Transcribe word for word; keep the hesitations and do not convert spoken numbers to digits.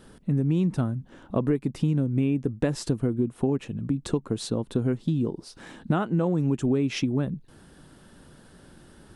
In the meantime, Abricotina made the best of her good fortune and betook herself to her heels, not knowing which way she went.